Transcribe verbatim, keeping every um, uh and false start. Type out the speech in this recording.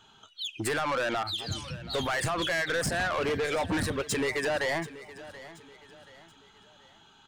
जिला मुरैना। तो भाई साहब का एड्रेस है और ये देख लो अपने से बच्चे लेके जा रहे हैं।